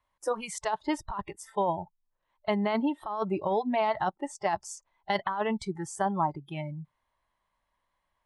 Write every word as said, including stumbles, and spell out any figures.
So he stuffed his pockets full, and then he followed the old man up the steps and out into the sunlight again.